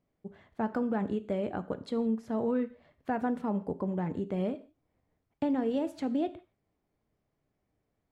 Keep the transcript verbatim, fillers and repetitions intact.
và Công đoàn Y tế ở quận Chung, Seoul và văn phòng của Công đoàn Y tế. en i ét cho biết